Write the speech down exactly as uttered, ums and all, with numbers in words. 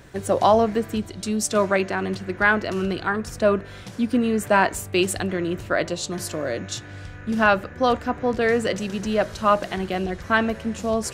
And so all of the seats do stow right down into the ground, and when they aren't stowed, you can use that space underneath for additional storage. You have pull-out cup holders, a D V D up top, and again, they're climate controlled,